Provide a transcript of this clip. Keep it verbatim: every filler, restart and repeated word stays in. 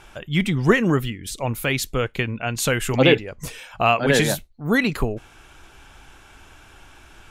you do written reviews on Facebook and, and social I media, uh, which do, is yeah. really cool.